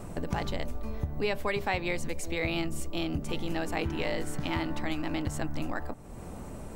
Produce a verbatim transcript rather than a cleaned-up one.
The budget. We have forty-five years of experience in taking those ideas and turning them into something workable.